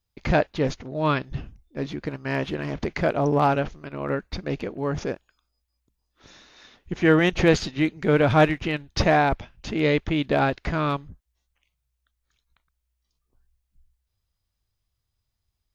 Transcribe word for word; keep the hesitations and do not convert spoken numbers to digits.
cut just one. As you can imagine, I have to cut a lot of them in order to make it worth it. If you're interested, you can go to hydrogen tap dot com